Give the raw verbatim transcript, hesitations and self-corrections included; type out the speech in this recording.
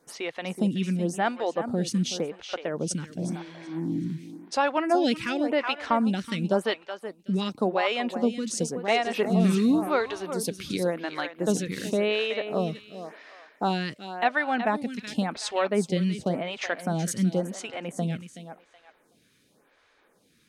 see if anything even resembled a person's shape, but there was nothing. So I want to know, like, how did it become nothing? Does it walk away into the woods? Does it vanish? Does it move? Or does it disappear and then, like, does it fade? Oh. Uh, everyone back at the camp swore they didn't play any tricks on us and didn't see anything.